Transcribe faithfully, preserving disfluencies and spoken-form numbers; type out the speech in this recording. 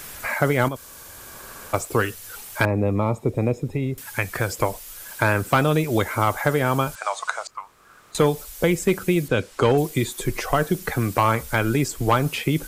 having armor plus three, and then master tenacity and curse door. And finally, we have heavy armor and also curse door. So basically, the goal is to try to combine at least one chip